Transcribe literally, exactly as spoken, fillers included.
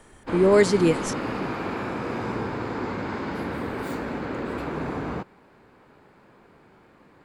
Yours it is.